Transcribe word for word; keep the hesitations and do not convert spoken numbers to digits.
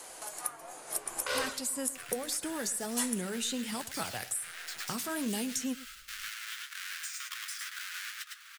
practices, or stores selling nourishing health products, offering nineteen